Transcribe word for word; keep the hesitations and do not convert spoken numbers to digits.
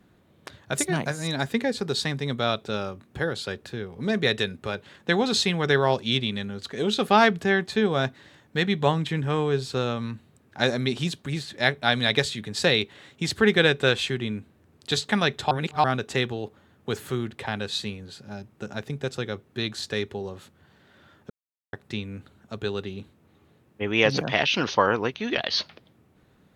I think nice. I, I mean I think I said the same thing about uh, Parasite too. Maybe I didn't, but there was a scene where they were all eating, and it was it was a vibe there too. Uh, maybe Bong Joon-ho is. Um, I, I mean he's he's. I mean I guess you can say he's pretty good at the shooting, just kind of like talking around a table with food kind of scenes. Uh, th- I think that's like a big staple of acting ability. Maybe he has yeah. a passion for it, like you guys.